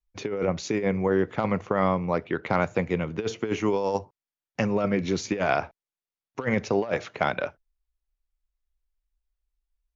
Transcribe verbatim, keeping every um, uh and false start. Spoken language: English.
to it. I'm seeing where you're coming from. Like you're kind of thinking of this visual, and let me just, yeah, bring it to life, kind of.